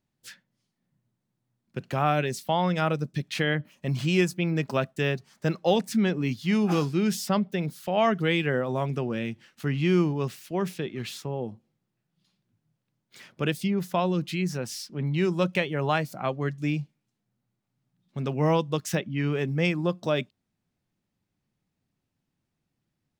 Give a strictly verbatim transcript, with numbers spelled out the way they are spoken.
but God is falling out of the picture and he is being neglected, then ultimately you will lose something far greater along the way, for you will forfeit your soul. But if you follow Jesus, when you look at your life outwardly, when the world looks at you, it may look like